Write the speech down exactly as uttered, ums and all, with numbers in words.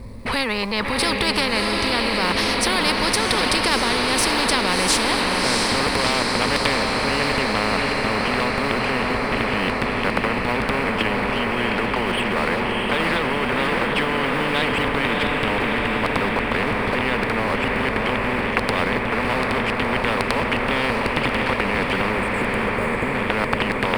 ဖွဲ့ရနဲ့ပို့ချုပ်တွေ့ခဲ့တယ်လို့သိရလို့ပါဆိုတော့လေပို့ချုပ်တို့အတိတ်ကဘာတွေများဆွေးနွေးကြပါလဲရှင်ကျွန်တော်တို့ကလာမယ့်နေ့ရက်မှာဒီကောင်တို့အချင်းဒီဒီတပတ်ပေါင်းတော့အချင်းဒီဝေးလို့ပို့ရှိပါတယ်အဲဒီတော့ကျွန်တော်တို့အကျိုးနိုင်ဖြစ်ပြီးတော့မလုပ်ပါနဲ့အဲဒီကကျွန်တော်အချင်းချင်းတို့ပါတယ်ကျွန်တော်တို့ဒီဝေးတော့ဒီကဒီပတ်နေကျွန်တော်တို့ဒါပြီးတော့